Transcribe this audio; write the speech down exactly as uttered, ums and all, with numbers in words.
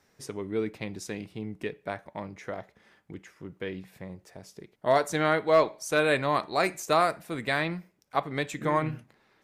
So we're really keen to see him get back on track, which would be fantastic. All right, Simo. Well, Saturday night, late start for the game up at Metricon. Mm.